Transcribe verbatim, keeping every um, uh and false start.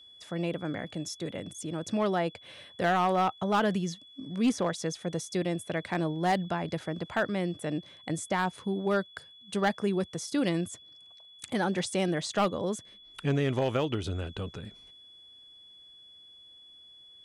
for Native American students. You know, it's more like there are a lot, a lot of these resources for the students that are kind of led by different departments and, and staff who work directly with the students and understand their struggles. And they involve elders in that, don't they?